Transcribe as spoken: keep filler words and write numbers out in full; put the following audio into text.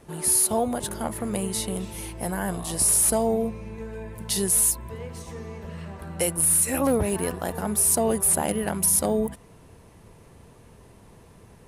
me so much confirmation, and I'm just so just exhilarated. Like, I'm so excited. I'm so